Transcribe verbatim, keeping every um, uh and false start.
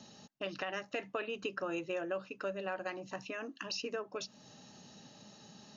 El carácter político e ideológico de la organización ha sido cuestionado.